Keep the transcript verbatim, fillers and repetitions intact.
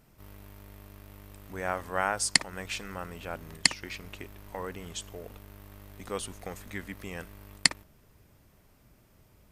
we have R A S Connection Manager Administration Kit already installed because we've configured V P N.